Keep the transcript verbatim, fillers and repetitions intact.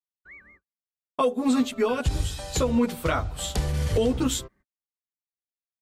Alguns antibióticos são muito fracos, outros